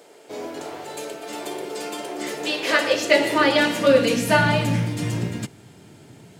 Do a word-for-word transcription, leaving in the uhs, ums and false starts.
Wie kann ich denn feiern, fröhlich sein?